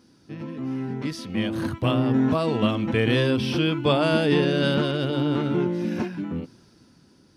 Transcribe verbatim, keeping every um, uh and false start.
И смех пополам перешибая.